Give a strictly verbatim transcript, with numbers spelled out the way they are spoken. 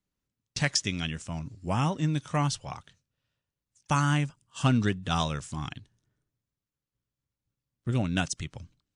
texting on your phone while in the crosswalk, five hundred dollars fine. We're going nuts, people.